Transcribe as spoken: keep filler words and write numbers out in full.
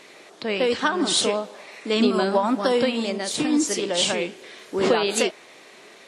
對他們說：你們往對面的村子裏去，會立即